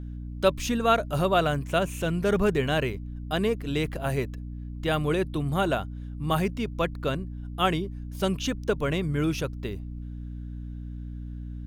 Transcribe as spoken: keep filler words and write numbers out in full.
तपशीलवार अहवालांचा संदर्भ देणारे अनेक लेख आहेत, त्यामुळे तुम्हाला माहिती पटकन आणि संक्षिप्तपणे मिळू शकते.